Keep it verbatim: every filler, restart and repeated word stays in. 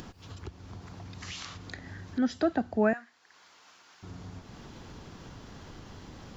Ну что такое?